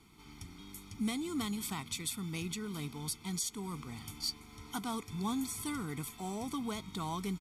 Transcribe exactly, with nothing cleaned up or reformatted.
Menu manufactures for major labels and store brands. About one-third of all the wet dog and